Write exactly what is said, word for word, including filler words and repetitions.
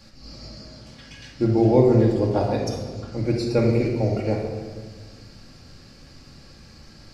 Le bourreau venait de reparaître, un petit homme quelconque là.